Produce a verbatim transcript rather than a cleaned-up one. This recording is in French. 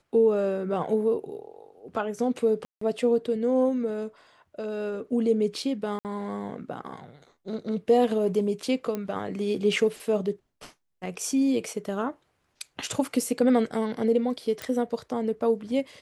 Au, heu, ben, au au par exemple, heu, pour les voitures autonomes, heu heu, ou les métiers, ben ben, on on perd, heu, des métiers comme, ben, les les chauffeurs de taxi et cetera. Je trouve que c'est quand même un un un élément qui est très important à ne pas oublier.